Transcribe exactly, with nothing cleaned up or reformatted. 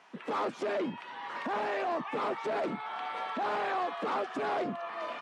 Fauci! Hail Fauci! Hail Fauci!